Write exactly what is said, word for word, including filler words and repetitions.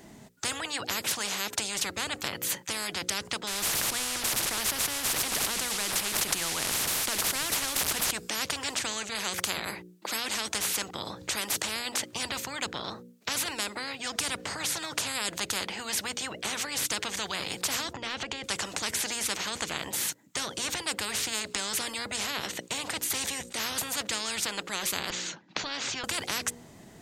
Then when you actually have to use your benefits, there are deductibles, claims, processes, and other red tape to deal with. But Crowd Health puts you back in control of your health care. Crowd Health is simple, transparent, and affordable. As a member, you'll get a personal care advocate who is with you every step of the way to help navigate the complexities of health events. They'll even negotiate bills on your behalf and could save you thousands of dollars in the process. Plus, you'll get access